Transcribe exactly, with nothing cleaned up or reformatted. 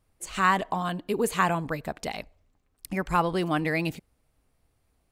Had on, it was had on breakup day. You're probably wondering if